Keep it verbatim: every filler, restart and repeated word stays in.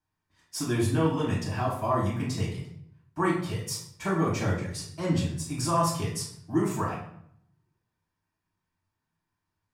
So there's no limit to how far you can take it. Brake kits, turbochargers, engines, exhaust kits, roof rack,